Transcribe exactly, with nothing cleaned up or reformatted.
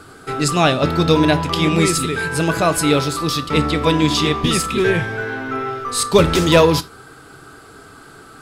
Не знаю, откуда у меня такие мысли. Замахался я уже слушать эти вонючие писки. Скольким я уже